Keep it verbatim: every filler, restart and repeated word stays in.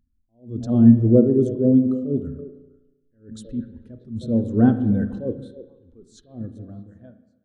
All the time, the weather was growing colder. Eric's people kept themselves wrapped in their cloaks and put scarves around their heads.